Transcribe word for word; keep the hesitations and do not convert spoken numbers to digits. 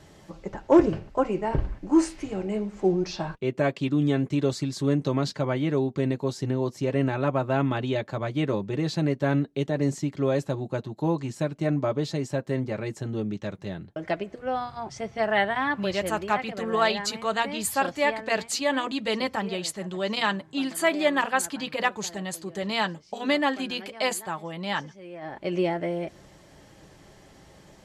Eta hori, hori da guzti honen funtsa. Eta Iruñan tiro hil zuen Tomas Caballero U P Nko zinegotziaren alaba da Maria Caballero. Bere esanetan, etaren zikloa ez da bukatuko, gizartean babesa izaten jarraitzen duen bitartean. El capítulo se cerrará, pues Niretzat kapituloa itxiko da gizarteak pertsiana hori benetan jaisten duenean, hiltzaileen argazkirik erakusten ez dutenean, omenaldirik ez dagoenean. El día de